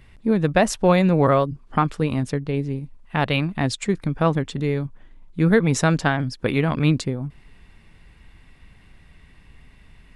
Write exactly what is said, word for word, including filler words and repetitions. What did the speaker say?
"You are the best boy in the world," promptly answered Daisy, adding, as truth compelled her to do, "You hurt me sometimes, but you don't mean to."